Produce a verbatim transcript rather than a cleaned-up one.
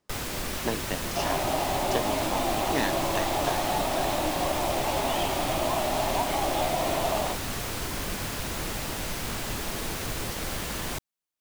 ในแต่ละชั้นจะมีความงดงามแตกต่างกันไป